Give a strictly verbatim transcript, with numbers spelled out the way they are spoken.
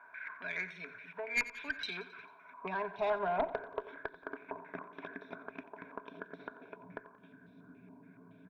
Where is he? Very pretty. Behind camera.